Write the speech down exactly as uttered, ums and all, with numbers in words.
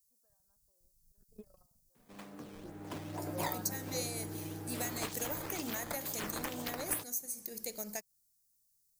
Escúchame, Ivana, ¿y probaste el mate argentino una vez? No sé si tuviste contacto.